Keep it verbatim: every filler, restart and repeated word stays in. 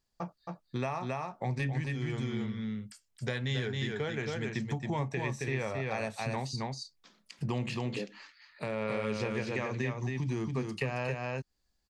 là, là, en début, en début de, d'année d'école, d'école, je m'étais beaucoup intéressé à, à la finance. finance. Donc, donc euh, euh, j'avais regardé, regardé beaucoup de podcasts,